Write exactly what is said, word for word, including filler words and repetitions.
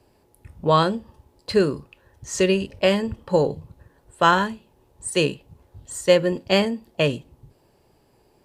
one, two, three, and four, five, six, seven, and eight.